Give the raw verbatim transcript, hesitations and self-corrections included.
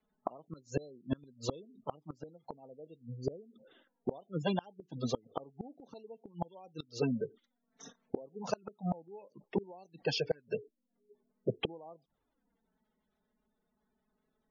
عرفنا ازاي نعمل الديزاين، عرفنا ازاي نحكم على جوده الديزاين، وعرفنا ازاي نعدل في الديزاين. ارجوكم خلي بالكم من موضوع عدل الديزاين ده، وارجوكم خلي بالكم من موضوع طول وعرض الكشافات ده، الطول والعرض